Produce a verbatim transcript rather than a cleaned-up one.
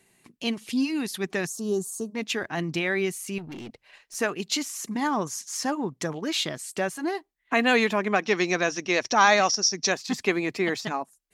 infused with Osea's signature Undaria seaweed. So it just smells so delicious, doesn't it? I know you're talking about giving it as a gift. I also suggest just giving it to yourself.